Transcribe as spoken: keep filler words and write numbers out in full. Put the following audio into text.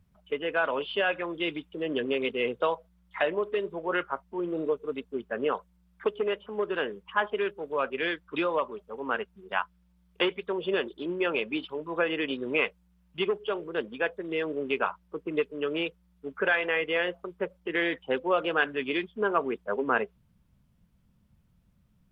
제재가 러시아 경제에 미치는 영향에 대해서 잘못된 보고를 받고 있는 것으로 믿고 있다며 푸틴의 참모들은 사실을 보고하기를 두려워하고 있다고 말했습니다. 에이피통신은 익명의 미 정부 관리를 인용해 미국 정부는 이 같은 내용 공개가 푸틴 대통령이 우크라이나에 대한 선택지를 제고하게 만들기를 희망하고 있다고 말했습니다.